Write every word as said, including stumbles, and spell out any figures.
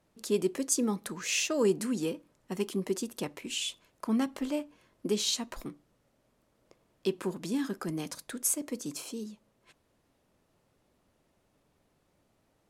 qui est des petits manteaux chauds et douillets avec une petite capuche qu'on appelait des chaperons. Et pour bien reconnaître toutes ces petites filles,